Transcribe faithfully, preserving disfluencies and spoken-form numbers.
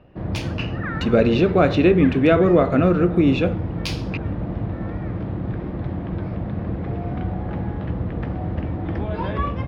tibarije kwakira ebintu byabo rwakana ruri kwija.